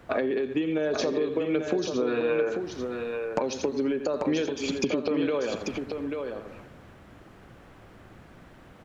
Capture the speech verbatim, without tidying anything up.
E dim ne çfarë do të bëjmë në fushë dhe është posibilitet mirë të fitojmë loja, të fitojmë loja.